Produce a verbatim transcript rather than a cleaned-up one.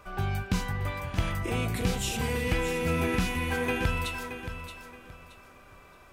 и кричить.